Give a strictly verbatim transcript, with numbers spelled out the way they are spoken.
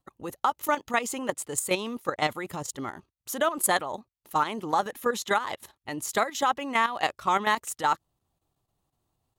with upfront pricing that's the same for every customer. So don't settle. Find love at first drive and start shopping now at CarMax dot com.